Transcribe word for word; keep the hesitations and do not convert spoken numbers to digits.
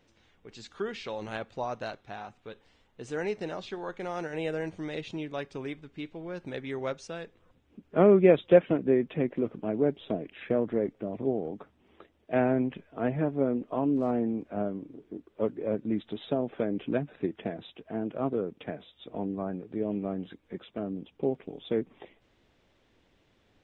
which is crucial, and I applaud that path. But is there anything else you're working on, or any other information you'd like to leave the people with? Maybe your website? Oh, yes, definitely take a look at my website, sheldrake dot org. And I have an online, um, at least a self-owned telepathy test and other tests online at the Online Experiments portal. So